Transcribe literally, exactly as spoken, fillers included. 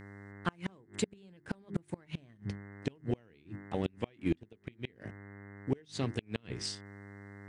I hope to be in a coma beforehand. Don't worry, I'll invite you to the premiere. Wear something nice.